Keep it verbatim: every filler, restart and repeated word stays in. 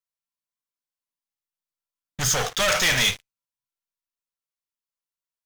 Mi fog történni?